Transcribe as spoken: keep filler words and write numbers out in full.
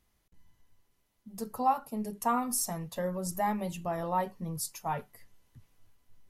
The clock in the town centre was damaged by a lightning strike.